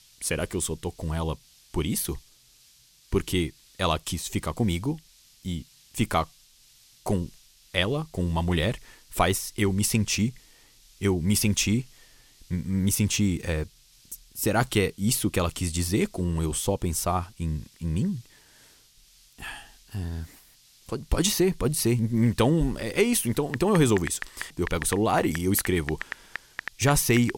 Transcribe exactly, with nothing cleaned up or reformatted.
será que eu só tô com ela por isso? Porque ela quis ficar comigo e ficar com ela, com uma mulher, faz eu me sentir, eu me sentir, me sentir, é, será que é isso que ela quis dizer com eu só pensar em, em mim? É, pode, pode ser, pode ser, então é, é isso, então, então eu resolvo isso. Eu pego o celular e eu escrevo, já sei